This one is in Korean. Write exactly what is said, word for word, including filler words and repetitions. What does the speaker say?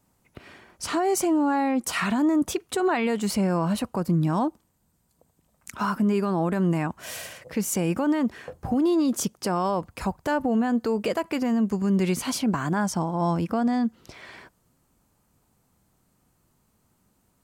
사회생활 잘하는 팁 좀 알려주세요 하셨거든요. 아, 근데 이건 어렵네요. 글쎄, 이거는 본인이 직접 겪다 보면 또 깨닫게 되는 부분들이 사실 많아서 이거는